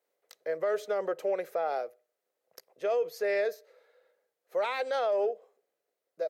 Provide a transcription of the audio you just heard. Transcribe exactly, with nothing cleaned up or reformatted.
in verse number twenty-five, Job says, "For I know that